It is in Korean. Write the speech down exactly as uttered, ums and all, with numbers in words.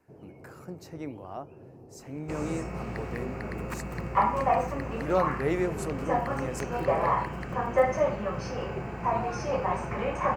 큰 책임과 생명이 담보된 것입니다. 이러한 레이웨이 후손들은 동의해서 크게 경전철 이용 시 반드시 마스크를 착